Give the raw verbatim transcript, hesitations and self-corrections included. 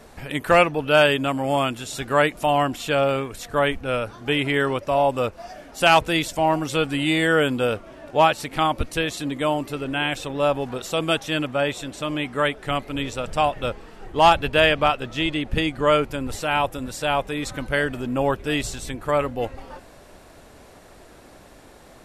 Incredible day, number one. Just a great farm show. It's great to be here with all the Southeast Farmers of the Year and to watch the competition to go on to the national level. But so much innovation, so many great companies. I talked a lot today about the G D P growth in the South and the Southeast compared to the Northeast. It's incredible